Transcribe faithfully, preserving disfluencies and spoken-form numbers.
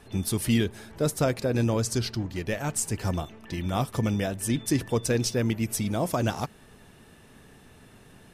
Zu viel, das zeigt eine neueste Studie der Ärztekammer. Demnach kommen mehr als siebzig Prozent der Mediziner auf eine